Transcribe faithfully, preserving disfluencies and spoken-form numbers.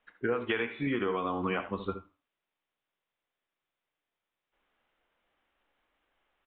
Biraz gereksiz geliyor bana onu yapması.